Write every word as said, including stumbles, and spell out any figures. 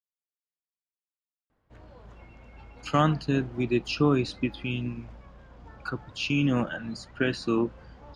Fronted with a choice between cappuccino and espresso,